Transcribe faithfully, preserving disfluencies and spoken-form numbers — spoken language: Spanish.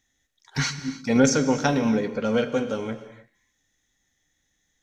Que no estoy con Hani, hombre, pero a ver, cuéntame.